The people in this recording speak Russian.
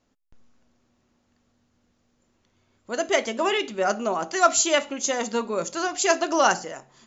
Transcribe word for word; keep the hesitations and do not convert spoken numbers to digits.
вот опять я говорю тебе одно а ты вообще включаешь другое что за вообще разногласия